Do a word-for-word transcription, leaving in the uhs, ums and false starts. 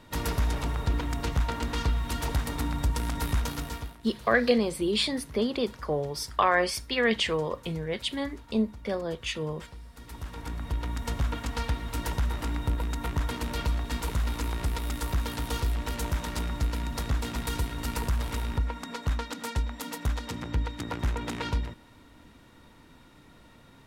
The organization's stated goals are spiritual enrichment, intellectual